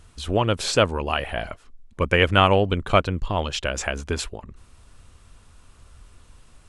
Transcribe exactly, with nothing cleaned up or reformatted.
It's one of several I have, but they have not all been cut and polished as has this one.